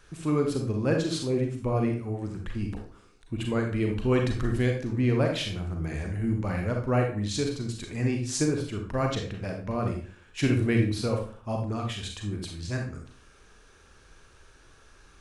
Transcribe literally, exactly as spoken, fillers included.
influence of the legislative body over the people, which might be employed to prevent the re-election of a man who, by an upright resistance to any sinister project of that body, should have made himself obnoxious to its resentment.